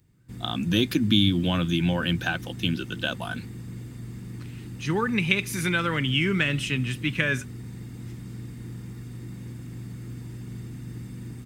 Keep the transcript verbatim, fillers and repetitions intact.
Um, they could be one of the more impactful teams at the deadline. Jordan Hicks is another one you mentioned just because